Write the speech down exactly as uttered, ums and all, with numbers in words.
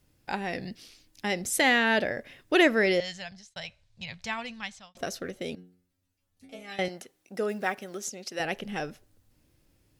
I'm, I'm sad or whatever it is. And I'm just like, you know, doubting myself, that sort of thing. And going back and listening to that, I can have